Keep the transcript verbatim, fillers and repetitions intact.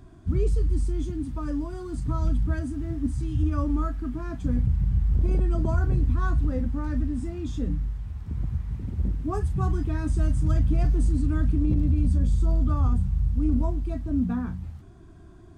Recent decisions by Loyalist College President and C E O Mark Kirkpatrick paint an alarming pathway to privatization. Once public assets like campuses in our communities are sold off, we won't get them back.